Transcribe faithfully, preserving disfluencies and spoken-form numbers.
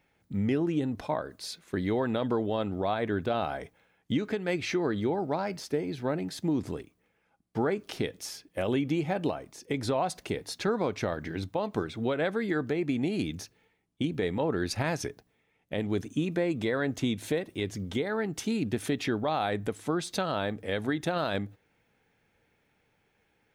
million parts for your number one ride or die, you can make sure your ride stays running smoothly. Brake kits, L E D headlights, exhaust kits, turbochargers, bumpers, whatever your baby needs, eBay Motors has it. And with eBay Guaranteed Fit, it's guaranteed to fit your ride the first time, every time.